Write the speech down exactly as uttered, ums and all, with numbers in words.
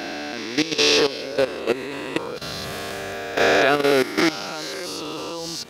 Films.